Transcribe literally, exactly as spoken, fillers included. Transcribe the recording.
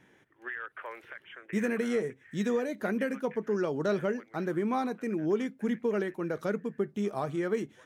இதனிடையே இதுவரை கண்டெடுக்கப்பட்டுள்ள உடல்கள், அந்த விமானத்தின் ஒலி குறிப்புகளை கொண்ட கருப்பு பெட்டி ஆகியவை